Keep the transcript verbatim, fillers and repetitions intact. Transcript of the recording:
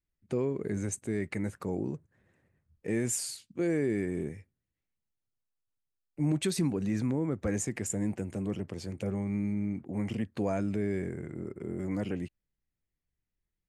Todo es de este Kenneth Cole. Es eh, mucho simbolismo, me parece que están intentando representar un, un ritual de, de una religión.